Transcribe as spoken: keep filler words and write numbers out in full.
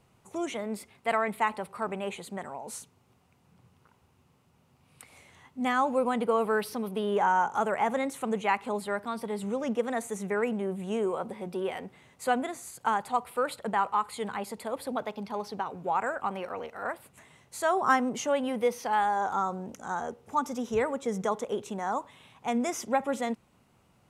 conclusions that are in fact of carbonaceous minerals. Now we're going to go over some of the uh, other evidence from the Jack Hill zircons that has really given us this very new view of the Hadean. So I'm going to uh, talk first about oxygen isotopes and what they can tell us about water on the early Earth. So I'm showing you this uh, um, uh, quantity here, which is delta eighteen O, and this represents